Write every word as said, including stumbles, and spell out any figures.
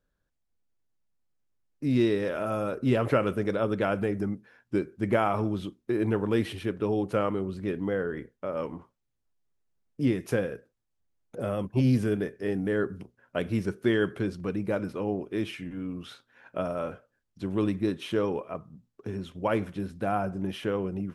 Yeah, uh, yeah. I'm trying to think of the other guy named him the the guy who was in the relationship the whole time and was getting married. Um, yeah, Ted. Um, he's in in there like he's a therapist, but he got his own issues. Uh, it's a really good show. Uh, his wife just died in the show, and he